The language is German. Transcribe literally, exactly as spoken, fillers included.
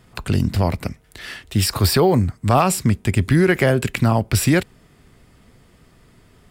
abgelehnt worden. Die Diskussion, was mit den Gebührengeldern genau passiert,